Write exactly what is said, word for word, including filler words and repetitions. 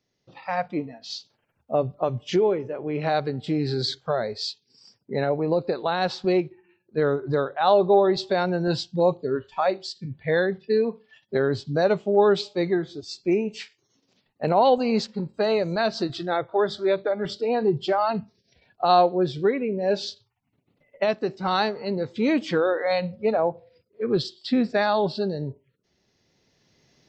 of happiness, of, of joy that we have in Jesus Christ. You know, we looked at last week, there, there are allegories found in this book. There are types compared to. There's metaphors, figures of speech. And all these convey a message. And now, of course, we have to understand that John uh, was reading this at the time in the future. And, you know, it was two thousand